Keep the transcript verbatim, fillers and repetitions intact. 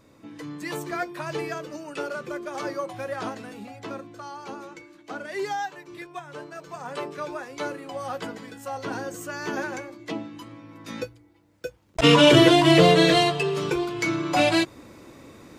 जिसका खालिया ढूंढ रत गायो करया नहीं करता। अरे यार की बाण न बाण कवैया रिवाज बिचल से।